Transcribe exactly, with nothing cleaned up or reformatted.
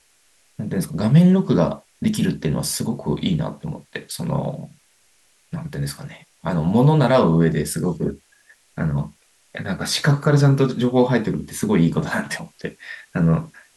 なんていうんですか、画面録画できるっていうのはすごくいいなって思って、その、なんていうんですかね。あの、もの習う上ですごく、あの、なんか視覚からちゃんと情報入ってくるってすごいいいことだなって思って、あの、